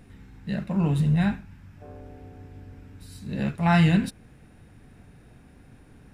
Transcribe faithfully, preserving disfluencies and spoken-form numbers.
ya perlu, sehingga klien